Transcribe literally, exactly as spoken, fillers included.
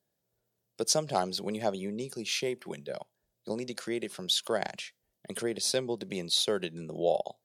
But sometimes when you have a uniquely shaped window, you'll need to create it from scratch and create a symbol to be inserted in the wall.